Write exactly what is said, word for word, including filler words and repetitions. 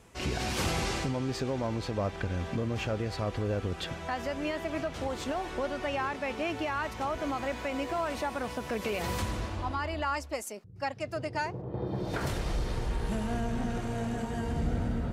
किया। तो मम्मी से कहो मामू से बात करें, दोनों शादियां साथ हो जाए तो अच्छा। हजरत मियाँ से भी तो पूछ लो, वो तो तैयार बैठे हैं कि आज खाओ तो मगरिब पे निकाह और इशा पर रुखसत करके आए। हमारी लाश पे से करके तो दिखाए।